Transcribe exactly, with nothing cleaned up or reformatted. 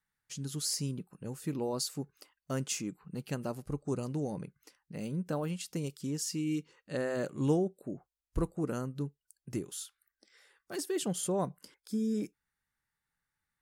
o cínico, né, o filósofo antigo, né, que andava procurando o homem. Né? Então a gente tem aqui esse é, louco procurando Deus. Mas vejam só que